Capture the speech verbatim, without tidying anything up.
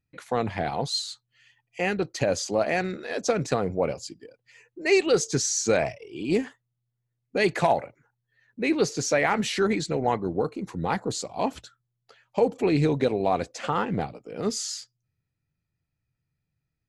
front house and a Tesla, and it's untelling what else he did. Needless to say, they caught him. Needless to say, I'm sure he's no longer working for Microsoft. Hopefully, he'll get a lot of time out of this.